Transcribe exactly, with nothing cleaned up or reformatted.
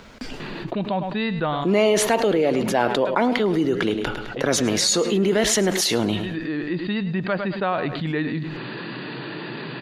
Ne è stato realizzato anche un videoclip, trasmesso in diverse nazioni.